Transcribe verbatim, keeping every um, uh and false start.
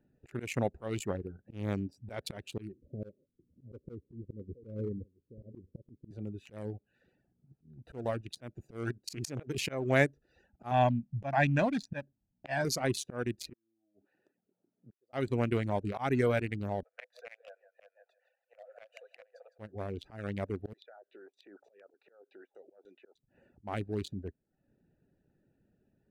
traditional prose writer, and that's actually uh, the first season of the show, and the second season of the show, to a large extent the third season of the show went. Um, but I noticed that as I started to, I was the one doing all the audio editing and all the mixing, and, and, and you know, eventually getting to the point where I was hiring other voice actors to play other characters, so it wasn't just my voice and Vic.